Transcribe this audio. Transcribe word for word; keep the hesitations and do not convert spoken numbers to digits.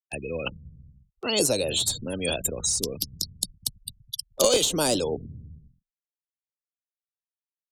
Ágról. Nézegesd, nem jöhet rosszul. Ó, és Milo.